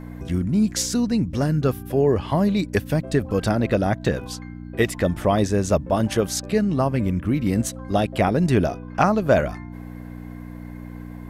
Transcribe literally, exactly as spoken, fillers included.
unique soothing blend of four highly effective botanical actives. It comprises a bunch of skin-loving ingredients like calendula, aloe vera,